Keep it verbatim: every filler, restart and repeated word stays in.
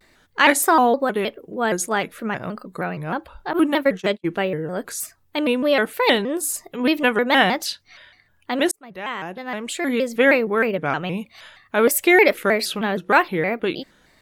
I saw what it was like for my uncle growing up. I would never judge you by your looks. I mean, we are friends, and we've never met. I miss my dad, and I'm sure he is very worried about me. I was scared at first when I was brought here, but